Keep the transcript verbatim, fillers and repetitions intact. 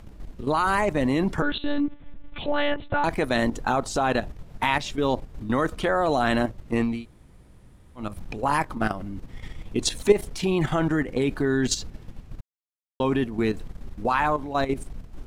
live and in-person Plant Stock event outside of Asheville, North Carolina, in the town of Black Mountain. It's fifteen hundred acres loaded with wildlife,